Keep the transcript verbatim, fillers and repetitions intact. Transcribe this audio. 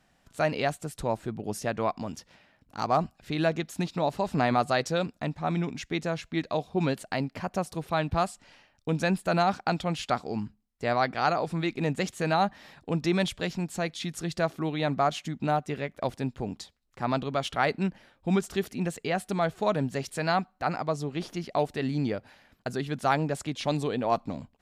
Sein erstes Tor für Borussia Dortmund. Aber Fehler gibt's nicht nur auf Hoffenheimer Seite. Ein paar Minuten später spielt auch Hummels einen katastrophalen Pass und senzt danach Anton Stach um. Der war gerade auf dem Weg in den sechzehner und dementsprechend zeigt Schiedsrichter Florian Bartstübner direkt auf den Punkt. Kann man drüber streiten. Hummels trifft ihn das erste Mal vor dem sechzehner, dann aber so richtig auf der Linie. Also ich würde sagen, das geht schon so in Ordnung.